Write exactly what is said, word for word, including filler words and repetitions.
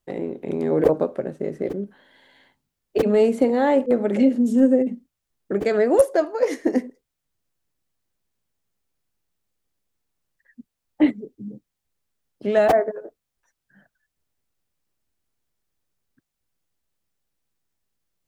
en, en Europa, por así decirlo. Y me dicen, ay, que porque, no sé, porque me gusta, pues. Claro,